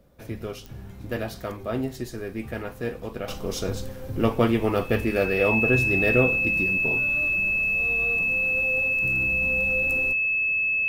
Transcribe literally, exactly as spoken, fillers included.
de las campañas y se dedican a hacer otras cosas, lo cual lleva a una pérdida de hombres, dinero y tiempo.